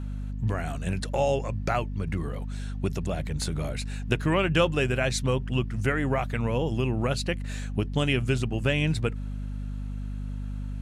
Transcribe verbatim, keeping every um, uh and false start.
brown, and it's all about Maduro with the blackened cigars. The Corona Doble that I smoked looked very rock and roll, a little rustic, with plenty of visible veins, but